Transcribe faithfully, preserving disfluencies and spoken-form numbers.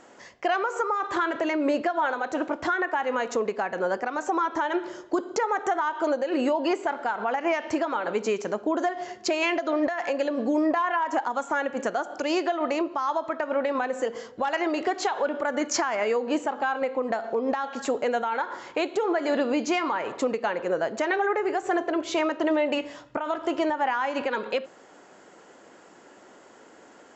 ക്രമസമാധാനത്തിലെ മികവാണ് മറ്റൊരു പ്രധാന കാര്യമായി ചൂണ്ടിക്കാട്ടുന്നത്. ക്രമസമാധാനം കുറ്റമറ്റതാക്കുന്നതിൽ യോഗി സർക്കാർ വളരെയധികമാണ് വിജയിച്ചത്. കൂടുതൽ ചെയ്യേണ്ടതുണ്ട് എങ്കിലും ഗുണ്ടാരാജ് അവസാനിപ്പിച്ചത് സ്ത്രീകളുടെയും പാവപ്പെട്ടവരുടെയും മനസ്സിൽ വളരെ മികച്ച ഒരു പ്രതിച്ഛായ യോഗി സർക്കാരിനെ കൊണ്ട് ഉണ്ടാക്കിച്ചു എന്നതാണ് ഏറ്റവും വലിയൊരു വിജയമായി ചൂണ്ടിക്കാണിക്കുന്നത്. ജനങ്ങളുടെ വികസനത്തിനും ക്ഷേമത്തിനും വേണ്ടി പ്രവർത്തിക്കുന്നവരായിരിക്കണം